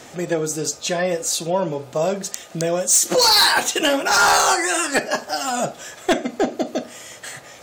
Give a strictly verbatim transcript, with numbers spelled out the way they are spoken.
I mean, there was this giant swarm of bugs, and they went splat, and I went, oh!